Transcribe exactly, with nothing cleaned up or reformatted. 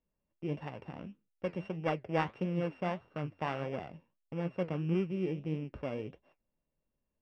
the entire time, but just like watching yourself from far away. Almost like a movie is being played.